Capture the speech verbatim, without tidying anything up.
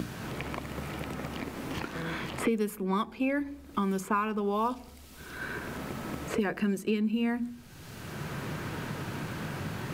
See this lump here on the side of the wall? See how it comes in here?